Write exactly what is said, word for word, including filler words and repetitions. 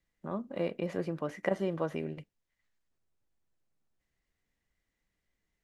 ¿no? Eh, eso es impos- casi imposible.